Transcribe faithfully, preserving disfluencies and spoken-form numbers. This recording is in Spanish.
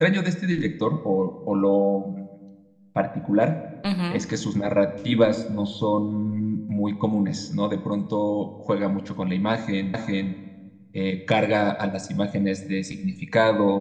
extraño de este director o, o lo particular Ujú. es que sus narrativas no son muy comunes, ¿no? De pronto juega mucho con la imagen, imagen, eh, carga a las imágenes de significado,